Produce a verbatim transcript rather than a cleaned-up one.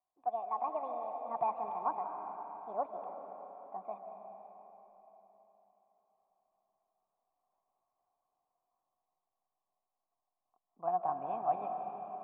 Porque la otra vez yo vi una operación remota, quirúrgica. Entonces, bueno, también, oye,